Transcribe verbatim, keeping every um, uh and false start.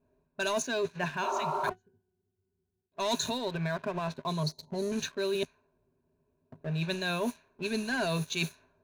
but also the housing crisis. All told, America lost almost ten trillion dollars. And even though, even though J